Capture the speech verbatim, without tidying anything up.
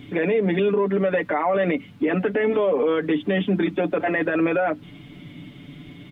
కానీ మిగిలిన రోడ్ల మీద కావాలని ఎంత టైంలో డెస్టినేషన్ రీచ్ అవుతారనే దాని మీద